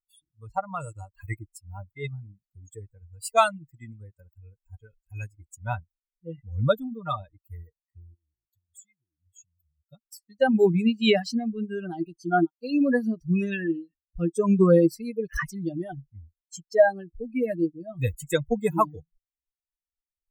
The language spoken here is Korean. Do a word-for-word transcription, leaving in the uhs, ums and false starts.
뭐 사람마다 다 다르겠지만 게임하는 유저에 따라서 시간 들이는 거에 따라 달라, 달라, 달라지겠지만 네. 뭐 얼마 정도나 이렇게 그 수익을 낼 수 있는 겁니까? 일단 뭐 리니지 하시는 분들은 알겠지만 게임을 해서 돈을 벌 정도의 수입을 가지려면 음. 직장을 포기해야 되고요. 네, 직장 포기하고 네.